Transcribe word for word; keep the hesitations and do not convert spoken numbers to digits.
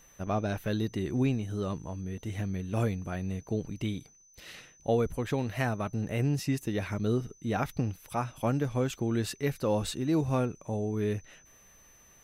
Der var i hvert fald lidt uh, uenighed om, om uh, det her med løgn var en uh, god idé. Og uh, produktionen her var den anden sidste, jeg har med i aften fra Rønde Højskoles efterårs elevhold, og uh,